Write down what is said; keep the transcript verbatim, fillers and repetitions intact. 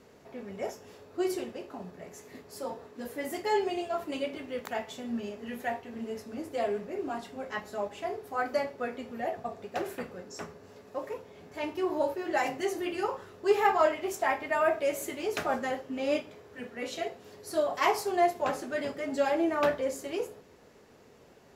is which will be complex. So the physical meaning of negative refraction mean, refractive index means there will be much more absorption for that particular optical frequency. Okay, thank you. Hope you like this video. We have already started our test series for the NET preparation. So as soon as possible you can join in our test series.